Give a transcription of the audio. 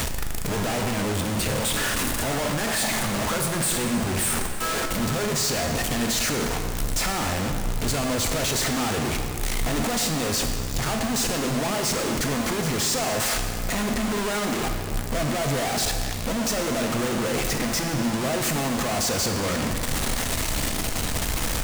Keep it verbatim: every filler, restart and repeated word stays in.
We'll dive into those details. Follow up next on the President's State in Brief. You've heard it said, and it's true, time is our most precious commodity. And the question is, how can you spend it wisely to improve yourself and the people around you? Well, I'm glad you asked. Let me tell you about a great way to continue the lifelong process of learning.